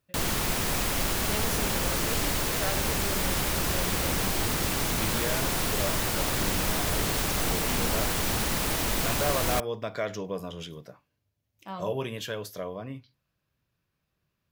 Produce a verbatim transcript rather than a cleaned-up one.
Nám dáva návod na každú oblasť nášho života. A hovorí niečo aj o stravovaní?